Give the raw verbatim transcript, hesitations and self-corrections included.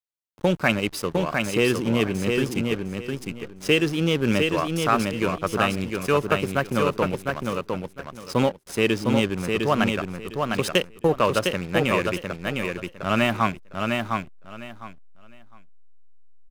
今回のエピソードはセールスイネーブルメントについて。セールスイネーブルメントはサース企業の拡大に必要不可欠な機能だと思ってます。そのセールスイネーブルメントとは何か、そして効果を出すために何をやるべきか。ななねんはん